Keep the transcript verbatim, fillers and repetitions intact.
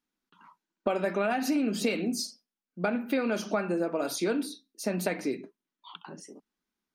Per declarar-se innocents, van fer unes quantes apel·lacions sense èxit.